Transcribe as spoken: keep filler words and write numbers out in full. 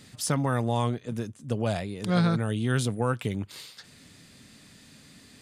somewhere along the, the way in, uh-huh. in our years of working.